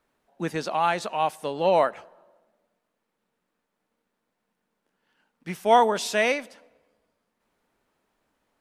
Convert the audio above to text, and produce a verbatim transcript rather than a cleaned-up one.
with his eyes off the Lord. Before we're saved,